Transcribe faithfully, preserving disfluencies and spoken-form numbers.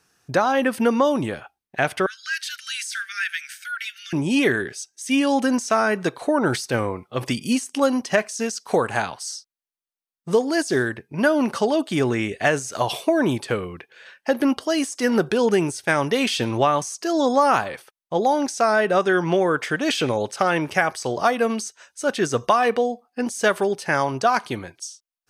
died of pneumonia after allegedly surviving thirty-one years sealed inside the cornerstone of the Eastland, Texas courthouse. The lizard, known colloquially as a horny toad, had been placed in the building's foundation while still alive, alongside other more traditional time capsule items such as a Bible and several town documents.